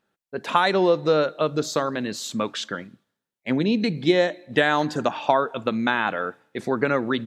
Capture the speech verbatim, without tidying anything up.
The title of the, of the sermon is Smokescreen. And we need to get down to the heart of the matter if we're going to